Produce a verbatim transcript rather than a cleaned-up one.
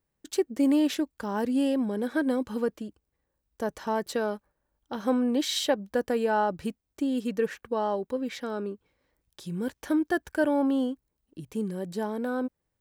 केषुचित् दिनेषु कार्ये मनः न भवति, तथा च अहं निश्शब्दतया भित्तीः दृष्ट्वा उपविशामि, किमर्थं तत् करोमि इति न जानामि।